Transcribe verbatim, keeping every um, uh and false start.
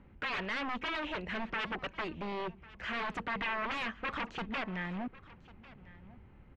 ก่อนหน้านี้ก็ยังเห็นทำตัวปกติดีใครจะไปเดาล่ะว่าเขาคิดแบบนั้น